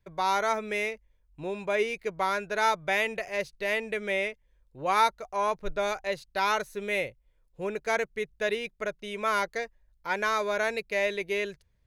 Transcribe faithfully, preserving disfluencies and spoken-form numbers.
बारहमे मुम्बइक Bandra बैण्डस्टैण्डमे walk of द स्टार्समे हुनकर पित्तरिक प्रतिमाक अनावरण कयल गेल।